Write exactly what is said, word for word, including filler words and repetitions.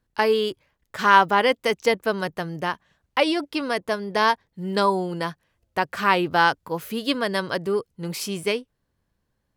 ꯑꯩ ꯈꯥ ꯚꯥꯔꯠꯇ ꯆꯠꯄ ꯃꯇꯝꯗ ꯑꯌꯨꯛꯀꯤ ꯃꯇꯝꯗ ꯅꯧꯅ ꯇꯛꯈꯥꯏꯕ ꯀꯣꯐꯤꯒꯤ ꯃꯅꯝ ꯑꯗꯨ ꯅꯨꯡꯁꯤꯖꯩ꯫